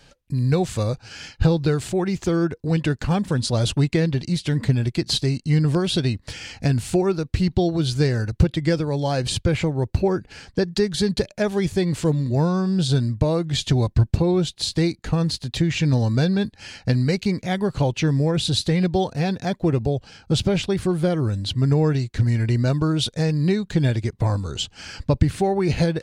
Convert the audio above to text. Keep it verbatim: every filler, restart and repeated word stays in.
NOFA, held their forty-third winter conference last weekend at Eastern Connecticut State University. And For the People was there to put together a live special report that digs into everything from worms and bugs to a proposed state constitutional amendment and making agriculture more sustainable and equitable, especially for veterans, minority community members, and new Connecticut farmers. But before we head